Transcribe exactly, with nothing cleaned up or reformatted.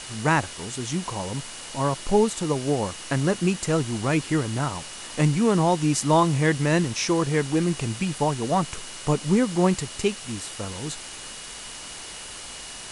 radicals, as you call them, are opposed to the war, and let me tell you right here and now, and you and all these long-haired men and short-haired women can beef all you want to, but we're going to take these fellows